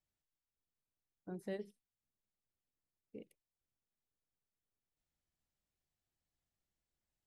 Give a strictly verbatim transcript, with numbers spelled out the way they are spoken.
Entonces, eh,